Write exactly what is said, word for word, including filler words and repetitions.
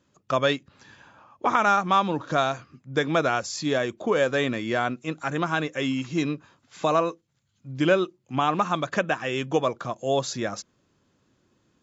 qabay waxaana maamulka degmadaasi ay ku eedaynayaan in arrimahani ay yihiin falal dilal maalmahanba ka dhacayay gobolka oo siyaas